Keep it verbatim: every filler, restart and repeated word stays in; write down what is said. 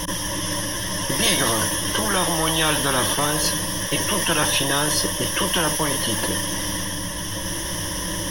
Vivre tout l'armonial de la France et toute la finance et toute la politique.